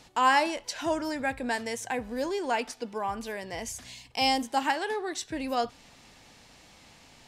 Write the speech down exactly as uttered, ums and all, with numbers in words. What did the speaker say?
I totally recommend this. I really liked the bronzer in this, and the highlighter works pretty well.